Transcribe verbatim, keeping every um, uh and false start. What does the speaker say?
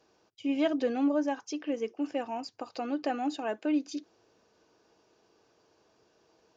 Suivirent de nombreux articles et conférences portant notamment sur la politique.